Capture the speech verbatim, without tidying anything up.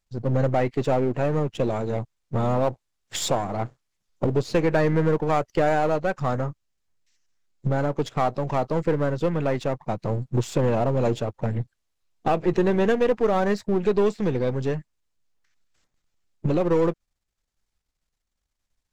तो मैंने बाइक की चाबी उठाई, मैं चला गया, मैं सारा। और गुस्से के टाइम में मेरे को हाथ क्या याद आता है, खाना। मैं ना कुछ खाता हूँ खाता हूँ फिर मैंने सोचा मलाई चाप खाता हूँ, गुस्से में जा रहा मलाई चाप खाने। अब इतने में ना मेरे पुराने स्कूल के दोस्त मिल गए मुझे, मतलब रोड